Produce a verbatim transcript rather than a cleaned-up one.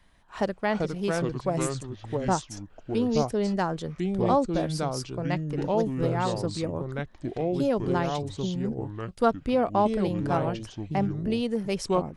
had granted his request, but, being little indulgent to all persons connected with the House of York, he obliged him to appear openly in court and plead his pardon.